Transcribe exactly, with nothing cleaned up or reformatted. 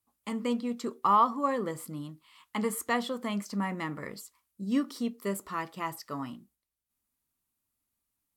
And thank you to all who are listening, and a special thanks to my members. You keep this podcast going.